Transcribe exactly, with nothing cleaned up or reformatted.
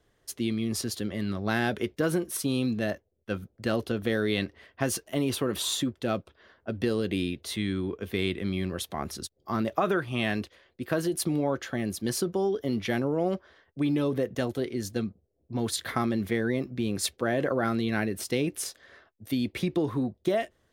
the immune system in the lab. It doesn't seem that the Delta variant has any sort of souped up ability to evade immune responses. On the other hand, because it's more transmissible in general, we know that Delta is the most common variant being spread around the United States. The people who get